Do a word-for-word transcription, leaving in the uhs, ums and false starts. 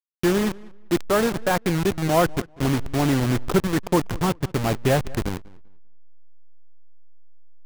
series. We started back in mid-March of twenty twenty when we couldn't record content to my desk.